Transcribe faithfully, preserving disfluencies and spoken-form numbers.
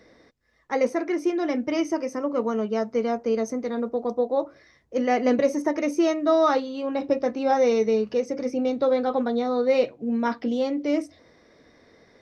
Al estar creciendo la empresa, que es algo que, bueno, ya te, irá- te irás enterando poco a poco, eh, la, la empresa está creciendo, hay una expectativa de, de que ese crecimiento venga acompañado de más clientes,